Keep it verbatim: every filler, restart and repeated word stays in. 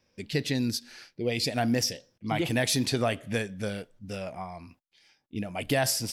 the kitchens, the way you say, and I miss it. My yeah. connection to like the, the, the, um, you know, my guests and